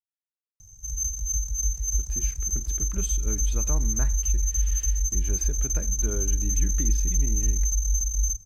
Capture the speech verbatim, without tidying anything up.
Je suis un petit peu plus euh, utilisateur Mac. Et j'essaie peut-être de... J'ai des vieux P C, mais